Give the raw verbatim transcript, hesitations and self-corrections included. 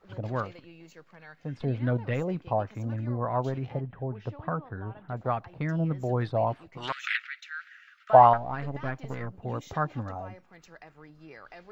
it's going to work. That you use your printer. Since there's you know no daily parking and we were already headed towards the Parkers, I dropped Karen and the boys off while I headed back to the airport parking ride.